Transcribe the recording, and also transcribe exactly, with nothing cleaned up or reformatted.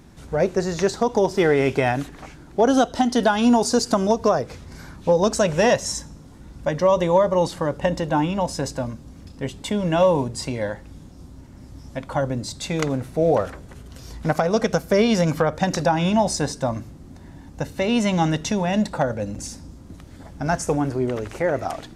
right? This is just Huckel theory again. What does a pentadienyl system look like? Well, it looks like this. If I draw the orbitals for a pentadienyl system, there's two nodes here at carbons two and four. And if I look at the phasing for a pentadienyl system, the phasing on the two end carbons, and that's the ones we really care about,